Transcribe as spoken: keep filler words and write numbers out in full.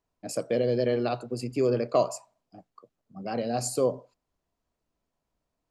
a sapere vedere il lato positivo delle cose. Ecco, magari adesso